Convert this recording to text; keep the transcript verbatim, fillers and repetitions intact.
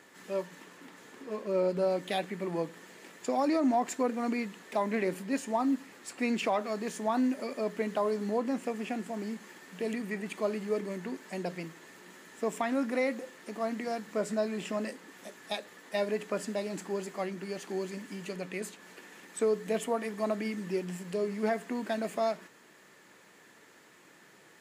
uh, uh, the cat people work. So all your mock score is going to be counted here. So this one screenshot or this one uh, uh, printout is more than sufficient for me to tell you which college you are going to end up in. So final grade according to your percentile will show an average percentile and scores according to your scores in each of the tests. So that's what is going to be there. This is the, you have to kind of uh,